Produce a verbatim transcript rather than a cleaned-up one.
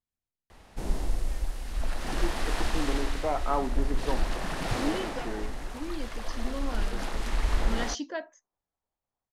Pas un ou deux exemples. Oui, oui effectivement, euh, la chicotte.